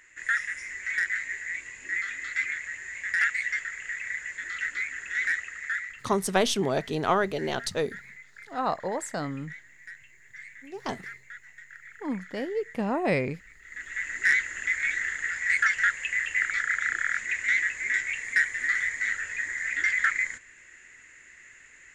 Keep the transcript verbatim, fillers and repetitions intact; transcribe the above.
conservation work in Oregon now too. Oh, awesome. Yeah. Oh, there you go.